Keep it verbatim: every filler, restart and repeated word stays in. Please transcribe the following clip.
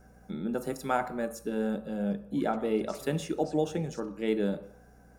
Dat heeft te maken met de uh, I A B-advertentieoplossing, een soort brede